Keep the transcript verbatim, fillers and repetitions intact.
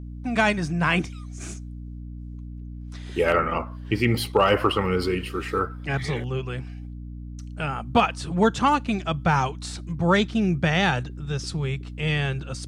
guy in his nineties. Yeah, I don't know. He seems spry for someone his age for sure. Absolutely. Uh, but we're talking about Breaking Bad this week, and a